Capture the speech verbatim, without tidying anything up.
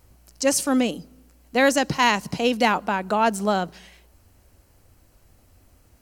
Just for me. There's a path paved out by God's love.